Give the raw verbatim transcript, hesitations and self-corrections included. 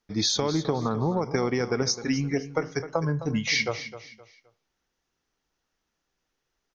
di solito una nuova teoria delle stringhe perfettamente liscia.